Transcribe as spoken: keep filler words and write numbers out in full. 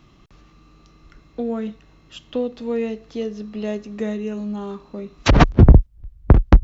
ой что твой отец блядь горел нахуй